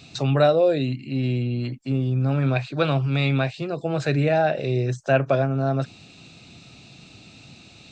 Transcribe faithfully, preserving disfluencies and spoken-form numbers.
asombrado y, y, y no me imagino, bueno, me imagino cómo sería eh, estar pagando nada más